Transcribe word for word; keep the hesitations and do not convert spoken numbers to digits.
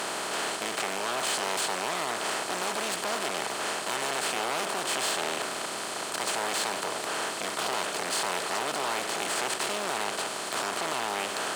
You can watch this and learn, and nobody's bugging you. And then if you like what you see, it's very simple. You click and say, I would like a fifteen minute complimentary